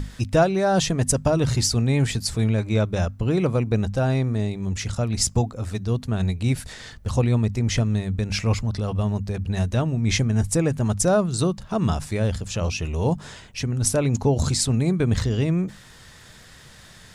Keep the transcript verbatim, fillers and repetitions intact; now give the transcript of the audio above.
איטליה שמצפה לחיסונים שצפויים להגיע באפריל, אבל בינתיים היא ממשיכה לספוג אבדות מהנגיף. בכל יום מתים שם בין שלוש מאות לארבע מאות בני אדם, ומי שמנצל את המצב זאת המאפיה, איך אפשר שלא, שמנסה למכור חיסונים במחירים